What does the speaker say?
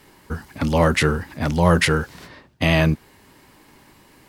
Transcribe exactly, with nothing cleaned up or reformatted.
and larger and larger. And